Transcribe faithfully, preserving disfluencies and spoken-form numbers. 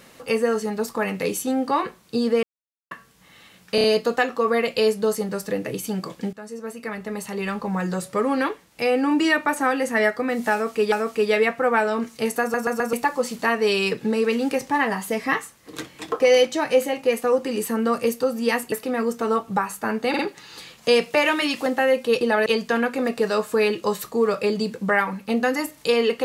es de doscientos cuarenta y cinco y de eh, total cover es doscientos treinta y cinco. Entonces básicamente me salieron como al dos por uno. En un video pasado les había comentado que ya, que ya había probado estas, esta cosita de Maybelline que es para las cejas, que de hecho es el que he estado utilizando estos días y es que me ha gustado bastante. Eh, pero me di cuenta de que la verdad, el tono que me quedó fue el oscuro, el deep brown. Entonces el